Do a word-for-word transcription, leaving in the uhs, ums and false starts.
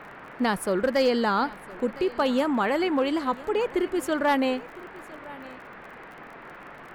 நான் சொல்றதையெல்லாம் குட்டி பையன் மழலை மொழியில அப்படியே திருப்பி சொல்றானே.